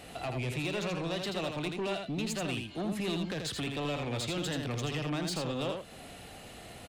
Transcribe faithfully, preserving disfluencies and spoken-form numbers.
Avui a Figueres el rodatge de la pel·lícula Miss Dalí, un film que explica les relacions entre els dos germans Salvador